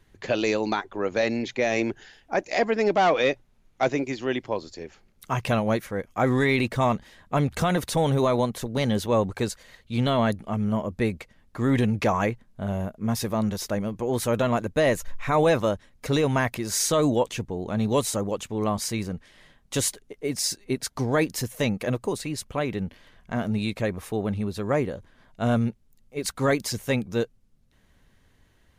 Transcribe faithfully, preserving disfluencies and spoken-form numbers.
Khalil Mack revenge game. I, everything about it, I think, is really positive. I cannot wait for it. I really can't. I'm kind of torn who I want to win as well, because, you know, I, I'm not a big Gruden guy, uh, massive understatement, but also I don't like the Bears. However, Khalil Mack is so watchable, and he was so watchable last season. Just, it's it's great to think, and of course he's played in out in the U K before when he was a Raider. Um, it's great to think that